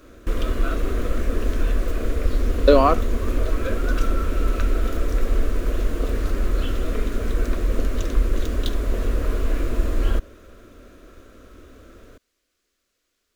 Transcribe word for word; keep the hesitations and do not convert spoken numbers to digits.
ايوه عارف.